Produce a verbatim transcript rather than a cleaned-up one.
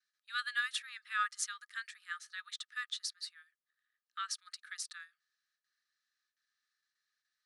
You are the notary empowered to sell the country house that I wish to purchase, monsieur, asked Monte Cristo.